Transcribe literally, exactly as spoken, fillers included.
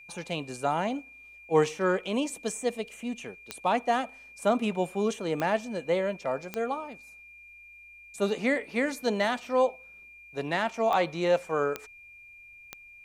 ascertain design or assure any specific future. Despite that, some people foolishly imagine that they are in charge of their lives. So that here, here's the natural, the natural idea for